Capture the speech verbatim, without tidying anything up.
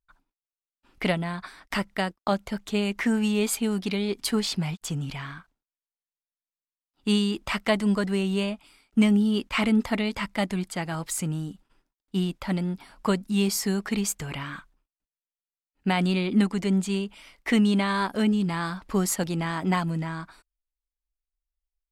그러나 각각 어떻게 그 위에 세우기를 조심할지니라. 이 닦아둔 것 외에 능히 다른 터를 닦아둘 자가 없으니 이 터는 곧 예수 그리스도라. 만일 누구든지 금이나 은이나 보석이나 나무나